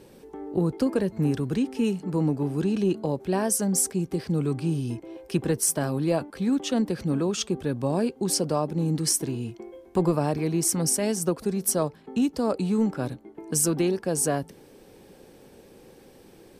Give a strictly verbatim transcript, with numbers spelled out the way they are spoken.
V tokratni rubriki bomo govorili o plazemski tehnologiji, ki predstavlja ključen tehnološki preboj v sodobni industriji. Pogovarjali smo se z doktorico Ito Junkar z oddelka za